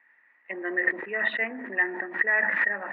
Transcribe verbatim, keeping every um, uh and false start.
en donde su tío James Langton Clark trabajaba.